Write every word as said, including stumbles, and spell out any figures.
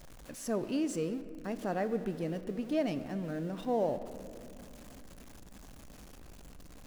It's so easy, I thought I would begin at the beginning and learn the whole.